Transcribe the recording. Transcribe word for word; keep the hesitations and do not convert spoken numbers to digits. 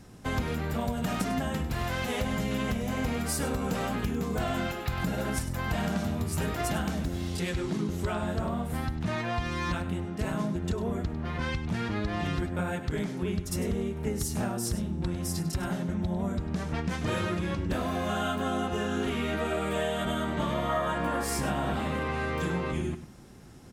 Going out tonight, hey, so don't you run, 'cause now's the time. Tear the roof right off, knocking down the door. And brick by brick we take this house, ain't wasting time no more. Well, you know I'm a believer and I'm on your side. Don't you